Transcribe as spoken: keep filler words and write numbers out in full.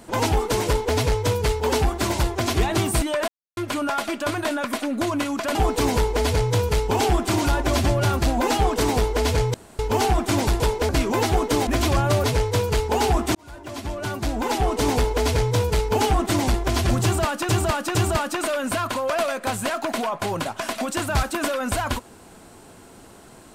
Yani siye mtu na pita mende na vikunguni utamutu. Umutu na jombo langu umutu. Umutu di umutu nikiwa road. Umutu na jombo langu umutu. Umutu kucheza wacheza wacheza wacheza wenzako wewe kazi yako kuwaponda. Kucheza wacheza wenzako